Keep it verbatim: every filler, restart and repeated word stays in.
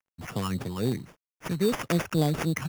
is trying to leave. So this escalation